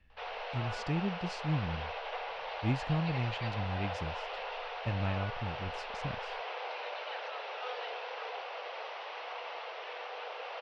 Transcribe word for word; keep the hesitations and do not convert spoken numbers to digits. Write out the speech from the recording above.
In a state of disunion, these combinations might exist and might operate with success.